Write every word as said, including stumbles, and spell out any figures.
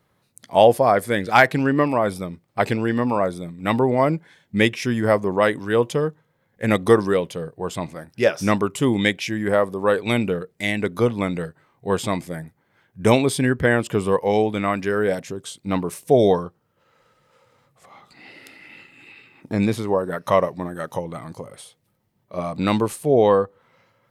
All five things. I can rememorize them. I can rememorize them. Number one, make sure you have the right realtor and a good realtor or something. Yes. Number two, make sure you have the right lender and a good lender or something. Don't listen to your parents because they're old and on geriatrics. Number four, fuck. And this is where I got caught up when I got called out in class. Uh, number four,